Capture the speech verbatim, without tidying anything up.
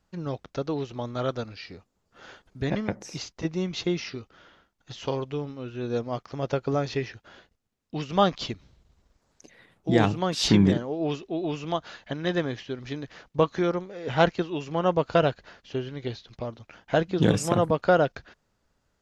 noktada uzmanlara danışıyor. Benim Evet. istediğim şey şu. Sorduğum, özür dilerim, aklıma takılan şey şu. Uzman kim? O Ya uzman kim yani? şimdi O, uz- o uzman yani ne demek istiyorum? Şimdi bakıyorum, e, herkes uzmana bakarak sözünü kestim, pardon. Herkes ya uzmana estağfurullah. bakarak